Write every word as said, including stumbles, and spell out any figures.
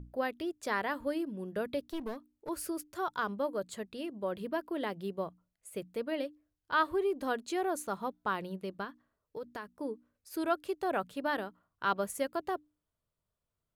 ଶୁକୁଆଟି ଚାରା ହୋଇ ମୁଣ୍ଡ ଟେକିବ ଓ ସୁସ୍ଥ ଆମ୍ବ ଗଛଟିଏ ବଢ଼ିବାକୁ ଲାଗିବ, ସେତେବେଳେ ଆହୁରି ଧୈର୍ଯ୍ୟର ସହ ପାଣି ଦେବା ଓ ତାକୁ ସୁରକ୍ଷିତ ରଖିବାର ଆବଶ୍ୟକତା